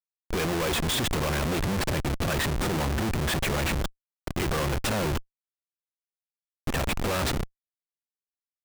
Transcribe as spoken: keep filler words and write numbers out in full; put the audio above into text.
We have always insisted on our meetings taking place in full-on drinking situations, either on the toes, touch glasses,